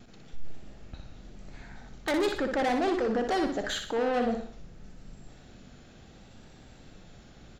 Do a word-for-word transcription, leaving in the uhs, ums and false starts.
А Мишка Карамелька готовится к школе.